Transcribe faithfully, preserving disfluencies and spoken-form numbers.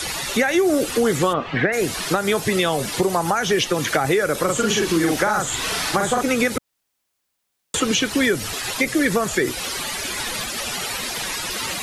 E aí o, o Ivan vem, na minha opinião, por uma má gestão de carreira, para substituir o Cássio, mas só que ninguém substituído. O que, que o Ivan fez?